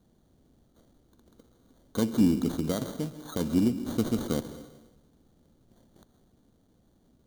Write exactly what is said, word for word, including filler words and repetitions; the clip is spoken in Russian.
Какие государства входили в СССР?